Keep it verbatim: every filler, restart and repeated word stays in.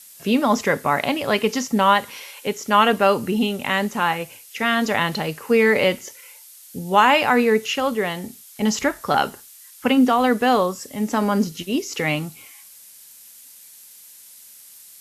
female strip bar. Any, like, it's just not, it's not about being anti-trans or anti-queer. It's, why are your children in a strip club putting dollar bills in someone's G-string?